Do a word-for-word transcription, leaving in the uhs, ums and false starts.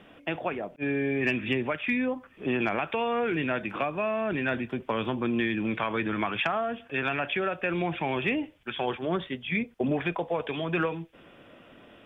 incroyable. Euh, il y a une vieille voiture, il y en a la tôle, il y en a des gravats, il y en a des trucs, par exemple, on travaille dans le maraîchage. Et la nature a tellement changé, le changement, c'est dû au mauvais comportement de l'homme.